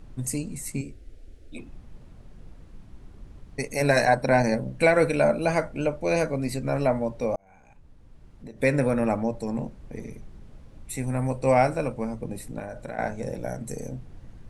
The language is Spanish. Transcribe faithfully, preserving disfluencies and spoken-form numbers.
Sí, sí. En la, atrás, eh, claro que la, la, la puedes acondicionar la moto. a- Depende, bueno, la moto, ¿no? Eh, si es una moto alta, lo puedes acondicionar atrás y adelante.